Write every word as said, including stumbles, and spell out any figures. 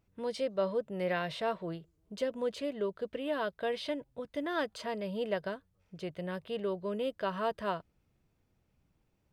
मुझे बहुत निराशा हुई जब मुझे लोकप्रिय आकर्षण उतना अच्छा नहीं लगा जितना कि लोगों ने कहा था।